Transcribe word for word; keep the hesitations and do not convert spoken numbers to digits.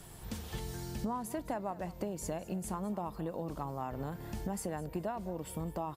Müasir təbabətdə isə insanın daxili orqanlarını, məsələn, qida borusunun daxili